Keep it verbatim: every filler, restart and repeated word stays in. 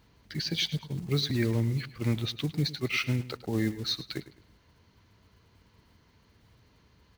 Тисячников розвіяла міф про недоступність вершин такої висоти.